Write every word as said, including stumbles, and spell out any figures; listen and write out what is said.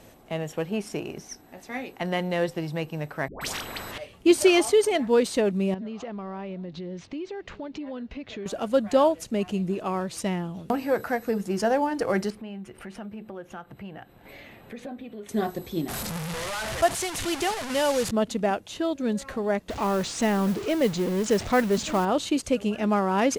and it's what he sees. That's right. And then knows that he's making the correct. You see, as Suzanne Boyce showed me on these M R I images, these are twenty-one pictures of adults making the R sound. Don't hear it correctly with these other ones, or it just means for some people it's not the peanut? For some people it's not the peanut. But since we don't know as much about children's correct R sound images, as part of this trial, she's taking M R Is